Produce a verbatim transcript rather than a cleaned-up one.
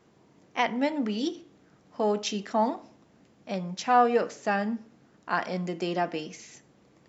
Edmund Wee Ho Chee Kong and Chao Yoke San are in the database